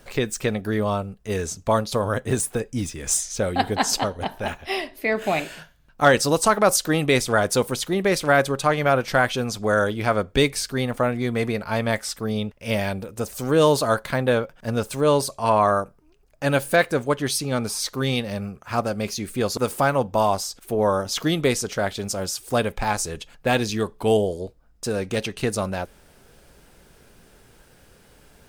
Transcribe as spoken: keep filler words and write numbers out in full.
kids can agree on is Barnstormer is the easiest. So you could start with that. Fair point. All right, so let's talk about screen-based rides. So for screen-based rides, we're talking about attractions where you have a big screen in front of you, maybe an IMAX screen, and the thrills are kind of, and the thrills are an effect of what you're seeing on the screen and how that makes you feel. So the final boss for screen-based attractions is Flight of Passage. That is your goal to get your kids on that.